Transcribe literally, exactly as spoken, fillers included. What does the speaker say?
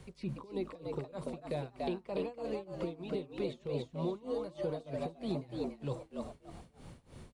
Chicone Calicográfica, encargada de imprimir el peso, moneda nacional argentina. Los, los